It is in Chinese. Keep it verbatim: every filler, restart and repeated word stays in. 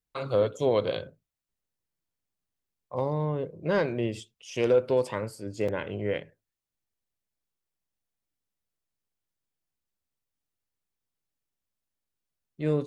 合作的。哦，那你学了多长时间啊？音乐？幼